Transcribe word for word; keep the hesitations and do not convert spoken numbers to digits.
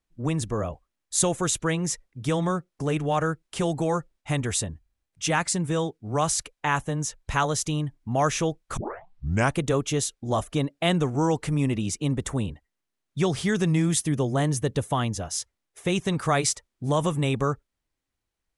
Winnsboro, Sulphur Springs, Gilmer, Gladewater, Kilgore, Henderson, Jacksonville, Rusk, Athens, Palestine, Marshall, Nacogdoches, Lufkin, and the rural communities in between. You'll hear the news through the lens that defines us: faith in Christ, love of neighbor,